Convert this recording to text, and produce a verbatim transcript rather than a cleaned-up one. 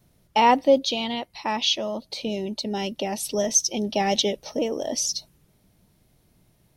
Add the Janet Paschal tune to my guest list in Gadget playlist.